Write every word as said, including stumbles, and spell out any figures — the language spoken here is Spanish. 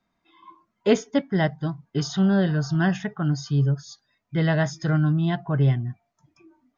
Este plato es uno de los más reconocidos de la gastronomía coreana.